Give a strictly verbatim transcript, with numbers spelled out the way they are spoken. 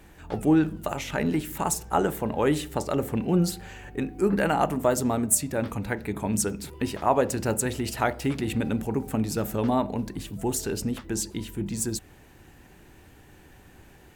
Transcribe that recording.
Obwohl wahrscheinlich fast alle von euch, fast alle von uns in irgendeiner Art und Weise mal mit Zeta in Kontakt gekommen sind. Ich arbeite tatsächlich tagtäglich mit einem Produkt von dieser Firma und ich wusste es nicht, bis ich für dieses